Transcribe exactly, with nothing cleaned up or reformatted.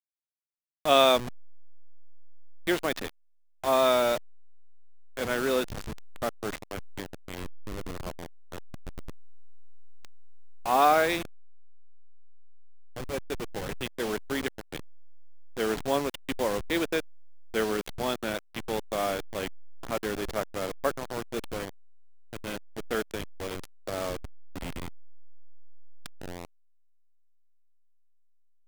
Um, here's my take. Uh, and I realize this is controversial. I, as I said before, I think there were three different things. There was one which people are okay with it. There was one that people thought, like, how dare they talk about a partner horse this way? And then the third thing was about the, uh,